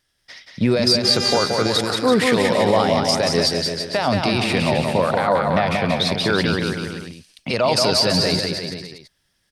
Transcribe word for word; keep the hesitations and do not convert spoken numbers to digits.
U S support for this crucial alliance that is foundational for our national security. It also sends a